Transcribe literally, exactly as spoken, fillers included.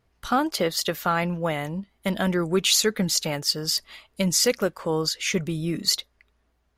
Pontiffs define when, and under which circumstances, encyclicals should be used.